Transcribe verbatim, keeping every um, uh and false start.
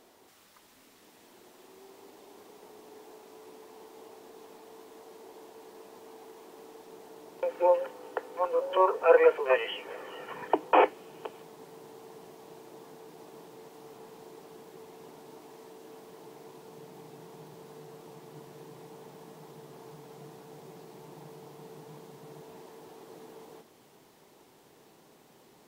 Conductor, arregle las horarios.